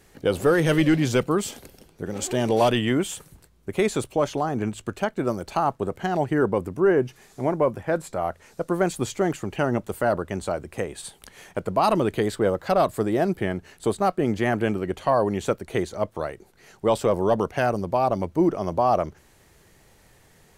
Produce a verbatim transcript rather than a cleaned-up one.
It has very heavy-duty zippers. They're going to stand a lot of use. The case is plush lined and it's protected on the top with a panel here above the bridge and one above the headstock that prevents the strings from tearing up the fabric inside the case. At the bottom of the case we have a cutout for the end pin so it's not being jammed into the guitar when you set the case upright. We also have a rubber pad on the bottom, a boot on the bottom.